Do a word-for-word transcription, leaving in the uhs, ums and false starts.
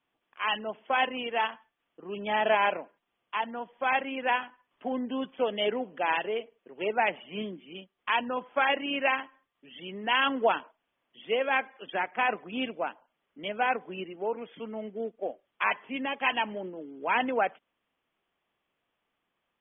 anofarira runyararo, anofarira pundutso nerugare rwevazhinji, anofarira zvinangwa zvakarwirwa nevarwiri vorusununguko. Hatina kana munhu wani wati